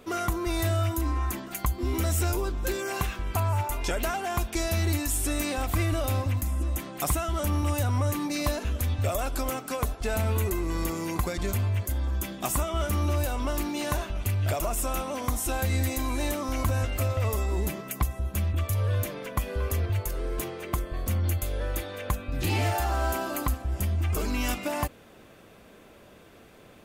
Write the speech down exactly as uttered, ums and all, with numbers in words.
Mami nasa wutira chadala kerisi afino asama nu ya mandia kawaka makota kwajo asama nu ya mamia kabasa unsa yini ubeko dia onia pa